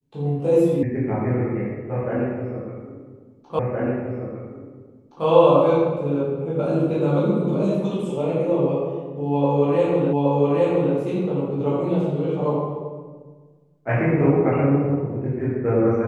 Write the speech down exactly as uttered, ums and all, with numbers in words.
كنت ممتاز فيه. نزل مع ميرو اتنين، تقعد تقلب تظهر. اه. تقعد تقلب تظهر. اه على فكره كنت بحب الف جدا، انا فاكر كنت بالف كتب صغيره كده و- و- واوريها المد- واوريها المدرسين، كانوا بيضربوني عشان يقولوا لي حرام. اكيد ضربوك عشان مثلا كنت بتكتب مثلا